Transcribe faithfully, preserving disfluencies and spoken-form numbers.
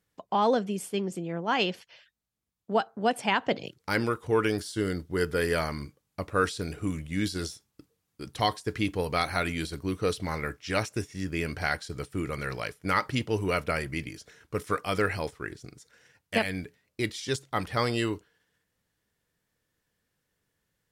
all of these things in your life. What what's happening? I'm recording soon with a um a person who uses talks to people about how to use a glucose monitor just to see the impacts of the food on their life. Not people who have diabetes, but for other health reasons. Yep. And it's just, I'm telling you,